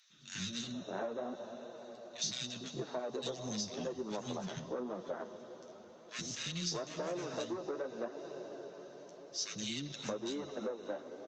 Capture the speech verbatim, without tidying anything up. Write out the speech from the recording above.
هذا إفادة السند المصلحة والمنفعة. والثاني صديق لذة، صديق لذة